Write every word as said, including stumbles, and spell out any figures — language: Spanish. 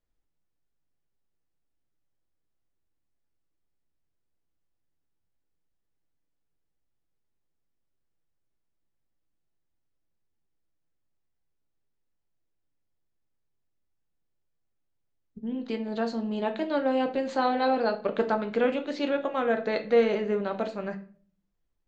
Mm, tienes razón, mira que no lo había pensado la verdad, porque también creo yo que sirve como hablar de, de, de una persona.